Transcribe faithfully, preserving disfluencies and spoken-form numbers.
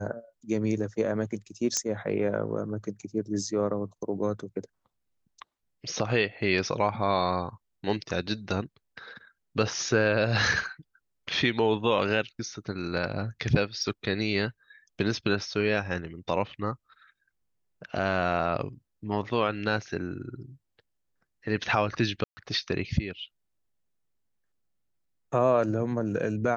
جميلة، فيها أماكن كتير سياحية وأماكن كتير للزيارة والخروجات وكده. صحيح، هي صراحة ممتعة جدا. بس آه، في موضوع غير قصة الكثافة السكانية بالنسبة للسياح يعني من طرفنا. آه، موضوع الناس ال- اللي بتحاول تجبر تشتري كثير. اه، اللي هم ال- الباعة